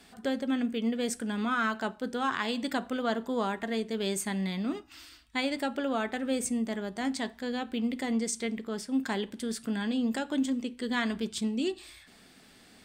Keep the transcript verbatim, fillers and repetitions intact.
కప్పుతో అయితే మనం పిండి వేసుకున్నామో ఆ కప్పుతో ఐదు కప్పుల వరకు వాటర్ అయితే వేసాను నేను. ఐదు కప్పులు వాటర్ వేసిన తర్వాత చక్కగా పిండి కన్సిస్టెంట్ కోసం కలిపి చూసుకున్నాను. ఇంకా కొంచెం థిక్గా అనిపించింది.